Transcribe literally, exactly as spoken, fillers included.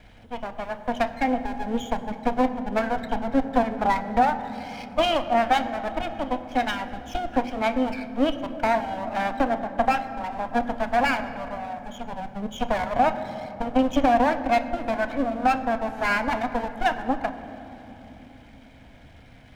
Legata all'associazione dei tennisti a questo punto che non lo stiamo tutto entrando e eh, vengono preselezionati cinque finalisti che poi eh, sono sottoposti al voto popolare per decidere il vincitore. Il vincitore oltre al titolo più nel mondo della, della collettiva comunque